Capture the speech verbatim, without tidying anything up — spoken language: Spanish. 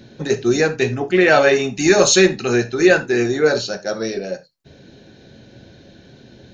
de estudiantes nuclea veintidós centros de estudiantes de diversas carreras.